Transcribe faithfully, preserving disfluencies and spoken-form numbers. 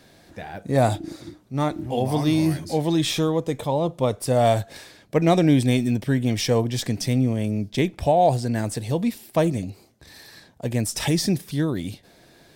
that. Yeah, not no overly overly sure what they call it, but uh, but another news, Nate, in the pregame show, just continuing, Jake Paul has announced that he'll be fighting against Tyson Fury